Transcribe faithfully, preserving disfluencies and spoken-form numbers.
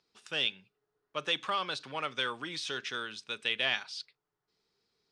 thing, but they promised one of their researchers that they'd ask.